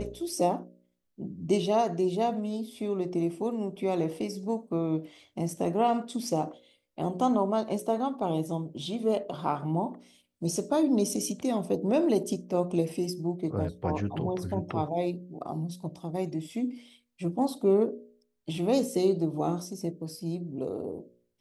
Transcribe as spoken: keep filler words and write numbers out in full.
tout ça déjà, déjà mis sur le téléphone où tu as les Facebook, euh, Instagram, tout ça. Et en temps normal, Instagram, par exemple, j'y vais rarement, mais c'est pas une nécessité en fait. Même les TikTok, les Facebook, et qu'on Ouais, pas soit, du à tout, moins pas qu'on du tout. travaille, à moins qu'on travaille dessus, je pense que je vais essayer de voir si c'est possible. euh,